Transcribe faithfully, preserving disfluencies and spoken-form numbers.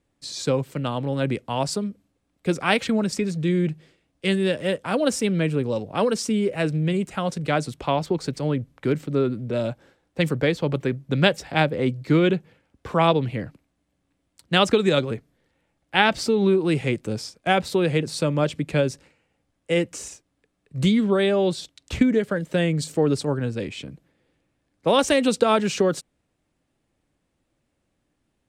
so phenomenal, and that'd be awesome. Because I actually want to see this dude in the, I want to see him major league level. I want to see as many talented guys as possible because it's only good for the, the thing for baseball. But the, the Mets have a good problem here. Now let's go to the ugly. Absolutely hate this. Absolutely hate it so much because it derails two different things for this organization. The Los Angeles Dodgers shortstop